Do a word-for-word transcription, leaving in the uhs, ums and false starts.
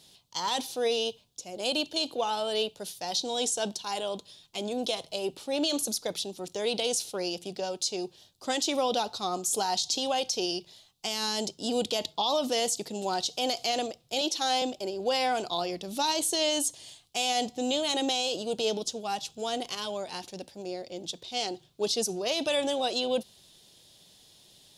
ad-free, ten eighty p quality, professionally subtitled, and you can get a premium subscription for thirty days free if you go to crunchyroll.com slash TYT, and you would get all of this. You can watch in anime anytime, anywhere, on all your devices, and the new anime you would be able to watch one hour after the premiere in Japan, which is way better than what you would